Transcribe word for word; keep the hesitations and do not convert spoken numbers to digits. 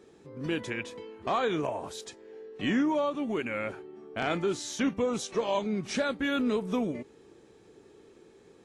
Admit it, I lost. You are the winner, and the super strong champion of the world.